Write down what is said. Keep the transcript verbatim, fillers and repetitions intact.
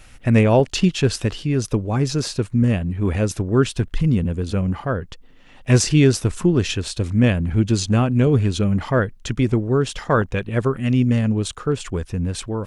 and they all teach us that he is the wisest of men who has the worst opinion of his own heart, as he is the foolishest of men who does not know his own heart to be the worst heart that ever any man was cursed with in this world.